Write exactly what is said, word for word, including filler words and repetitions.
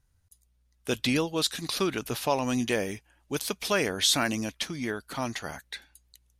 The deal was concluded the following day, with the player signing a two-year contract.